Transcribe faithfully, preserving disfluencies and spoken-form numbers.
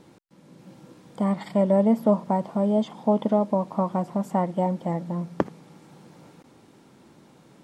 در خلال صحبت‌هایش خود را با کاغذها سرگرم کردم.